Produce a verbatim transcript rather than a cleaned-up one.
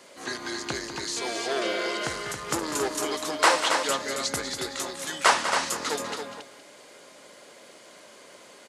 Got me in a state of confusion.